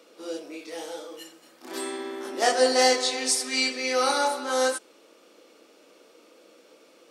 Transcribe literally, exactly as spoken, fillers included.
put me down. I never let you sweep me off my feet.